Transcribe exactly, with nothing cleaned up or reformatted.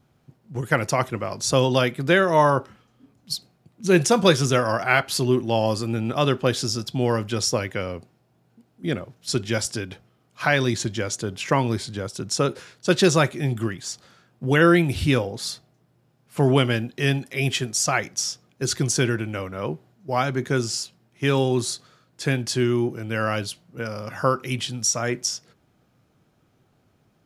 we're kind of talking about. So like there are, in some places there are absolute laws, and then other places it's more of just like a, you know, suggested, highly suggested, strongly suggested. So such as like in Greece, wearing heels for women in ancient sites is considered a no-no. Why? Because heels tend to, in their eyes, uh, hurt ancient sites.